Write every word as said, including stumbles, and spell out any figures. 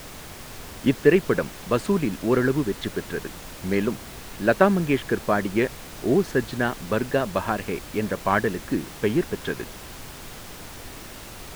இத்திரைப்படம் வசூலில் ஓரளவு வெற்றி பெற்றது, மேலும் லதா மங்கேஷ்கர் பாடிய ஓ சஜ்னா பர்கா பஹார் ஹே என்ற பாடலுக்கு பெயர் பெற்றது.